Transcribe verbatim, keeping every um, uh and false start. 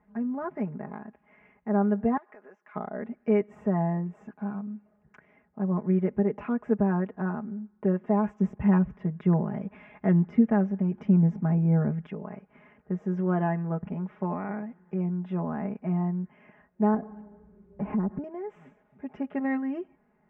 I'm loving that. And on the back of this card, it says, um, I won't read it, but it talks about um, the fastest path to joy. And two thousand eighteen is my year of joy. This is what I'm looking for in joy. And not happiness, particularly,